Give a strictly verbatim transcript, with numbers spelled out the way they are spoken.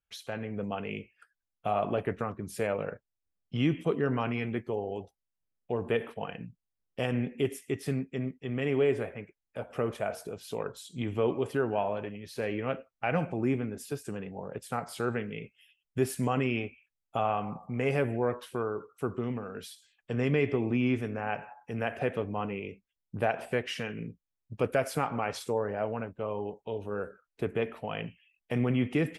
spending the money uh, like a drunken sailor. You put your money into gold or Bitcoin. And it's it's in, in, in many ways, I think, a protest of sorts. You vote with your wallet and you say, you know what, I don't believe in this system anymore. It's not serving me. This money um, may have worked for, for boomers, and they may believe in that, in that type of money, that fiction, but that's not my story. I want to go over to Bitcoin. And when you give